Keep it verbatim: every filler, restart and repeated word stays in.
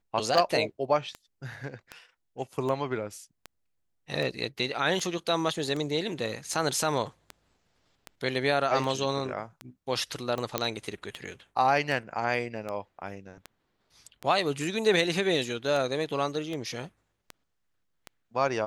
O Hatta o, zaten o baş o fırlama biraz. evet ya dedi, aynı çocuktan başlıyoruz emin değilim de sanırsam o. Böyle bir ara Aynı çocuktur Amazon'un ya. boş tırlarını falan getirip götürüyordu. Aynen aynen o. Aynen. Vay be düzgün de bir herife benziyordu ha. Demek dolandırıcıymış ha. Var ya